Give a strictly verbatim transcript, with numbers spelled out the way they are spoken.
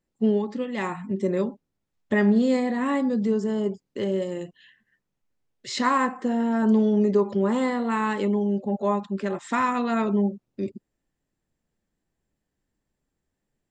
com outro olhar, entendeu? Pra mim era, ai meu Deus, é, é chata, não me dou com ela, eu não concordo com o que ela fala, eu não...